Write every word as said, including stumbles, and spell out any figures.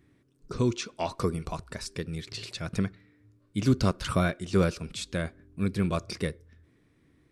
Coach Okoгийн podcast гэж нэрлэж байгаа тийм ээ. Илүү тодорхой, илүү ойлгомжтой өнөөдрийн бодол гээд